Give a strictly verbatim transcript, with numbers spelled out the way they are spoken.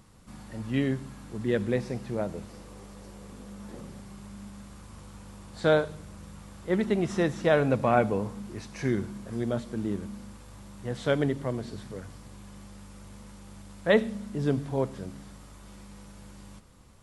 and you will be a blessing to others. So everything he says here in the Bible is true, and we must believe it. He has so many promises for us. Faith is important.